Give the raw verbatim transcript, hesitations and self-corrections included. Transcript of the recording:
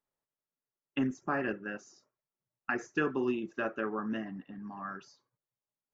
In spite of this, I still believe that there were men in Mars.